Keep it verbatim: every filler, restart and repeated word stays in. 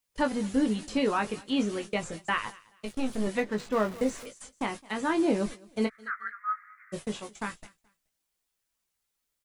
Coveted booty, too, I could easily guess at that. It came from the vicar's store of biscuits, kept, as I knew, in official traffic.